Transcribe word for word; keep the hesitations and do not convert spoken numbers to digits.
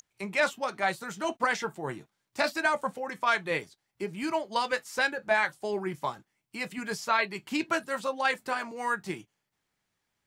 And guess what, guys? There's no pressure for you. Test it out for forty-five days. If you don't love it, send it back, full refund. If you decide to keep it, there's a lifetime warranty.